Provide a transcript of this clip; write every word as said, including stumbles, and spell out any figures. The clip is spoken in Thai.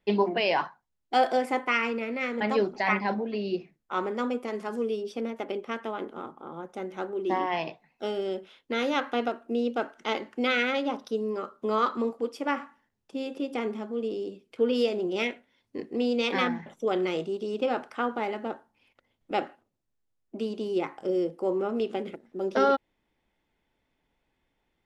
กินบุฟเฟ่ต์เหรอเออเออสไตล์นั้นน่ะมันมันอยู่จันทบุรีอ๋อมันต้องไปจันทบุรีใช่ไหมแต่เป็นภาคตะวันออกอ๋อจันทบุรีใช่เออน้าอยากไปแบบมีแบบเออน้าอยากกินเงาะเงาะมังคุดใช่ป่ะที่ที่จันทบุรีทุเรียนอย่างเงี้ยมีแนะนำส่วนไหนดีๆที่แบบเข้าไปแล้วแบบแบบดีๆอ่ะเออกลัวว่ามีปัญหาบางที